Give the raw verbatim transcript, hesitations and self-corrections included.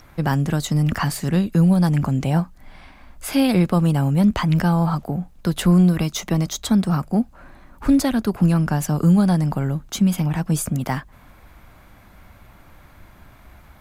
만들어주는 가수를 응원하는 건데요. 새 앨범이 나오면 반가워하고 또 좋은 노래 주변에 추천도 하고 혼자라도 공연 가서 응원하는 걸로 취미생활 하고 있습니다.